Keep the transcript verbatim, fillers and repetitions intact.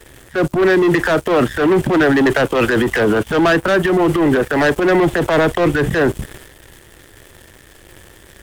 să punem indicator, să nu punem limitator de viteză, să mai tragem o dungă, să mai punem un separator de sens.